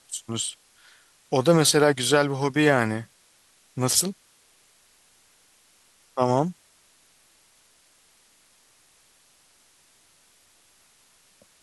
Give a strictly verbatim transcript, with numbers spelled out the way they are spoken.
musunuz? O da mesela güzel bir hobi yani. Nasıl? Tamam.